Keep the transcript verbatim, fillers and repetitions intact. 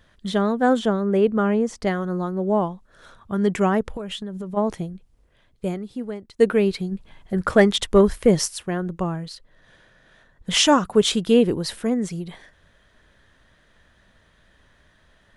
Jean Valjean laid Marius down along the wall, on the dry portion of the vaulting. Then he went to the grating and clenched both fists round the bars. The shock which he gave it was frenzied.